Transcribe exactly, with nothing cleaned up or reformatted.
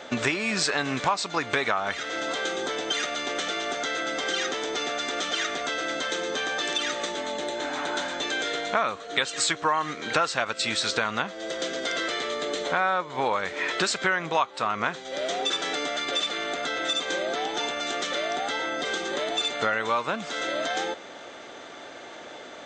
These and possibly Big Eye. Oh, guess the super arm does have its uses down there. Oh boy, disappearing block time, eh? Very well then.